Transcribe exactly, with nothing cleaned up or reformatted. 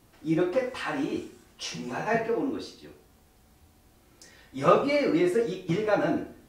이렇게 달이 중요하다 이렇게 보는 것이죠. 여기에 의해서 이 일간은